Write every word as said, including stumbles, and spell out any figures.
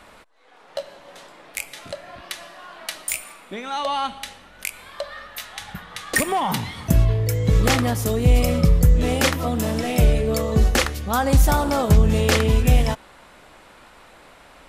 မင်္ဂလာပါ Come on ညညဆိုရင်မေးဖုန်းနဲ့လေးကိုငါလေးဆောင်းလို့နေခဲ့တာ